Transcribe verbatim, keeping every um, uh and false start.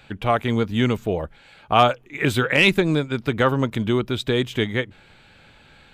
You're talking with Unifor. Uh, is there anything that, that the government can do at this stage to get